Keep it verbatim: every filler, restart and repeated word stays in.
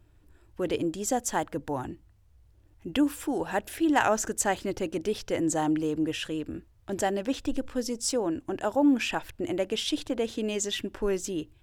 wurde in dieser Zeit geboren. Du Fu hat viele ausgezeichnete Gedichte in seinem Leben geschrieben und seine wichtige Position und Errungenschaften in der Geschichte der chinesischen Poesie